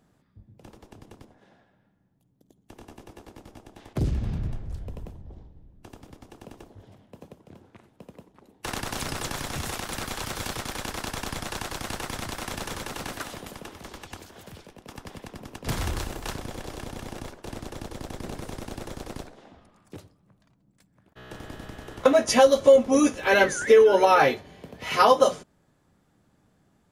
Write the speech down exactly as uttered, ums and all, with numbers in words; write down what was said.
I'm a telephone booth and I'm still alive. How the f